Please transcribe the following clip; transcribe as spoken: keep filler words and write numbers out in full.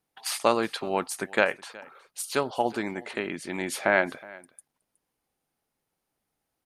slowly towards the gate, still holding the keys in his hand.